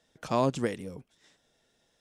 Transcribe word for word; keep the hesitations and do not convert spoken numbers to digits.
College Radio.